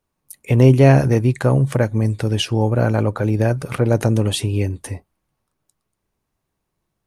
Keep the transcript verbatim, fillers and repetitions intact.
En ella dedica un fragmento de su obra a la localidad relatando lo siguiente.